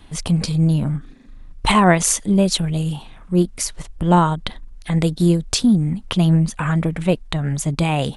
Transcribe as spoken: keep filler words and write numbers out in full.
Let's continue. Paris literally reeks with blood, and the guillotine claims a hundred victims a day.